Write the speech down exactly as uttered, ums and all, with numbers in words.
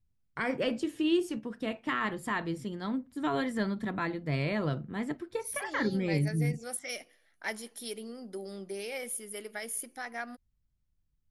É é difícil porque é caro, sabe? Assim, não desvalorizando o trabalho dela, mas é porque é caro Sim, mas às mesmo. vezes você adquirindo um desses, ele vai se pagar